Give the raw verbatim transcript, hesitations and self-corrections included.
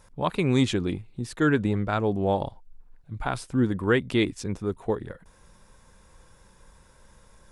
Walking leisurely, he skirted the embattled wall and passed through the great gates into the courtyard.